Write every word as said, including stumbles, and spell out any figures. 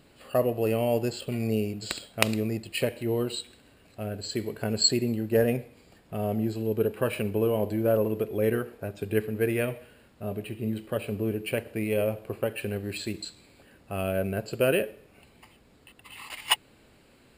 probably all this one needs. Um, you'll need to check yours uh, to see what kind of seating you're getting. Um, use a little bit of Prussian blue. I'll do that a little bit later. That's a different video. Uh, but you can use Prussian blue to check the uh, perfection of your seats. Uh, and that's about it.